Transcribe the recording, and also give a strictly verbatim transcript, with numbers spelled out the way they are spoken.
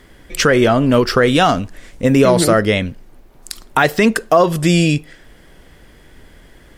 Trae Young, no Trae Young in the mm-hmm. All-Star game. I think of the